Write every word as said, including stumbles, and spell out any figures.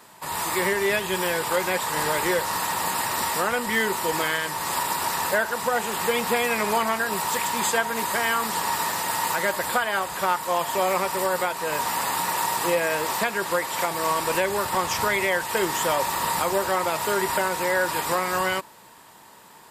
You can hear the engine there. It's right next to me right here. Running beautiful, man. Air compressor's maintaining at one hundred sixty, seventy pounds. I got the cutout cock off, so I don't have to worry about the, the tender brakes coming on, but they work on straight air too, so I work on about thirty pounds of air just running around.